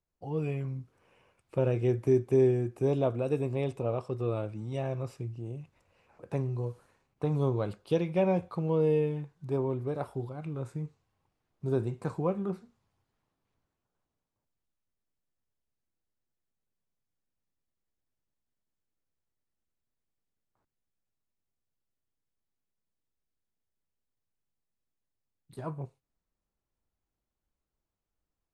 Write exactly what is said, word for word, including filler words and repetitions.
Joder, para que te, te, te den la plata y tengáis el trabajo todavía, no sé qué. Tengo, tengo cualquier ganas como de, de volver a jugarlo así. ¿No te tienes que jugarlo así? Ya, pues.